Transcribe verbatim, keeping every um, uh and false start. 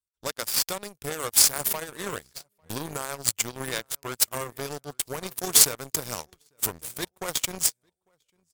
like a stunning pair of sapphire earrings. Blue Nile's jewelry experts are available twenty-four seven to help. From fit questions